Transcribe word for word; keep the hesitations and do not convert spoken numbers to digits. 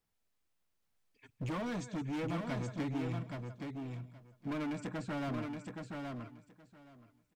Yo estudié mercadotecnia. Bueno, en este caso era, bueno, en este caso era